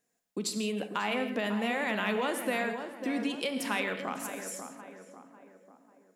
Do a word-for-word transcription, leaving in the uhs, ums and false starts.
which means I have been there and I was there through the entire process.